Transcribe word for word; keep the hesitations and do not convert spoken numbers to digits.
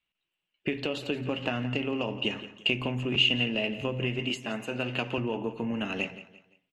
Piuttosto importante è l'Olobbia, che confluisce nell'Elvo a breve distanza dal capoluogo comunale.